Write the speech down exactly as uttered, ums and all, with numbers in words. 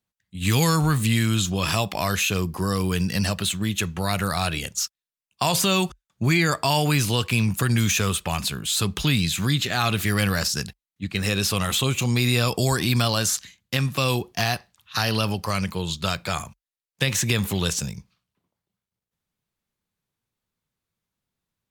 Your reviews will help our show grow and, and help us reach a broader audience. Also, we are always looking for new show sponsors, so please reach out if you're interested. You can hit us on our social media or email us info at high level chronicles dot com. Thanks again for listening.